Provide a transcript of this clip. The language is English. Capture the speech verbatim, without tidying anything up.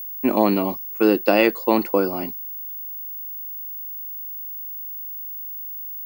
Ono for the Diaclone toy line.